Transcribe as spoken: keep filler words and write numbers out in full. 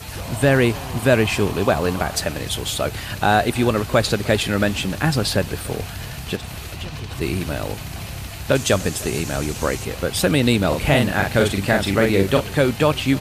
very, very shortly, well, in about ten minutes or so. Uh, if you want to request dedication or a mention, as I said before, just jump into the email. Don't jump into the email, you'll break it, but send me an email, ken at coasting county radio dot co dot uk.